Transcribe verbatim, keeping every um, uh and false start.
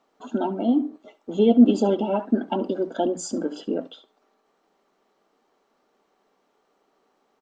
Mangel werden die Soldaten an ihre Grenzen geführt.